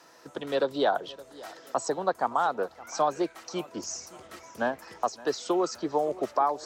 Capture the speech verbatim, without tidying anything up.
primeira viagem. A segunda camada são as equipes, né? As pessoas que vão ocupar os